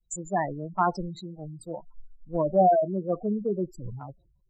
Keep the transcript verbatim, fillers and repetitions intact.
是在研发中心工作。我的那个工作的组呢，